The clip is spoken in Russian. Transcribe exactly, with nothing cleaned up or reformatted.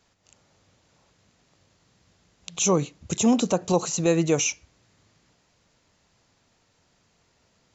джой почему ты так плохо себя ведешь